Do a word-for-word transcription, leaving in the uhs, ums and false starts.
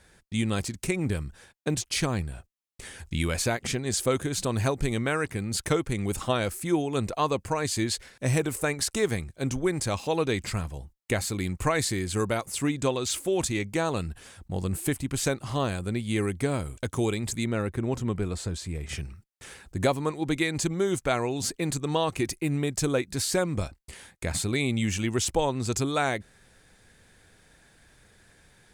the United Kingdom, and China. The U S action is focused on helping Americans coping with higher fuel and other prices ahead of Thanksgiving and winter holiday travel. Gasoline prices are about three dollars and forty cents a gallon, more than fifty percent higher than a year ago, according to the American Automobile Association. The government will begin to move barrels into the market in mid to late December. Gasoline usually responds at a lag.